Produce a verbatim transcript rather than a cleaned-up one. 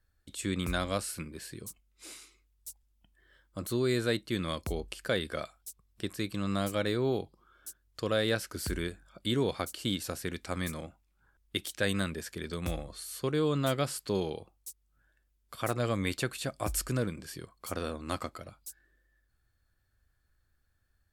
中に流すんですよ。まあ、造影剤っていうのはこう機械が血液の流れを捉えやすくする、色をはっきりさせるための液体なんですけれども、それを流すと体がめちゃくちゃ熱くなるんですよ。体の中から。